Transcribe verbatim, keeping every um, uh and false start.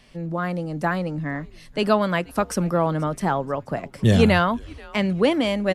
and whining and dining her. They go and like fuck some girl in a motel real quick, yeah. you know? And women, when